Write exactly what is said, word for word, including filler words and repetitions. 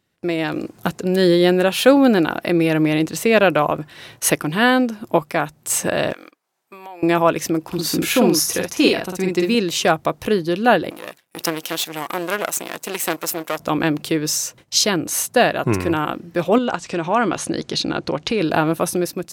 Med att de nya generationerna är mer och mer intresserade av second hand och att eh, många har liksom en konsumtionströtthet. Att vi inte vill köpa prylar längre utan vi kanske vill ha andra lösningar. Till exempel som vi pratade om M Qs tjänster. Att, mm. kunna behålla, att kunna ha de här sneakersarna ett år till även fast de är smutsiga.